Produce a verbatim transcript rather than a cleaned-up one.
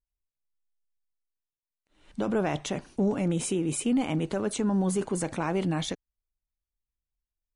Dobro veče. U emisiji Visine emitovat ćemo muziku za klavir našeg